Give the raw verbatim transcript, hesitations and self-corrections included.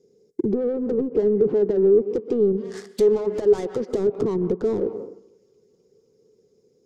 During the weekend before the race, the team removed the Lycos dot com decal.